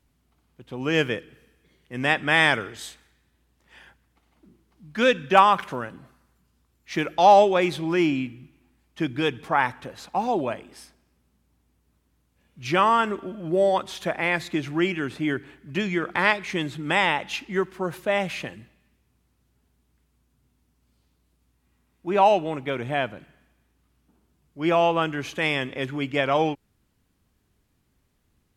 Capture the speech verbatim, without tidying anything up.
but to live it. And that matters. Good doctrine should always lead to good practice. Always. John wants to ask his readers here, do your actions match your profession? We all want to go to heaven. We all understand as we get older,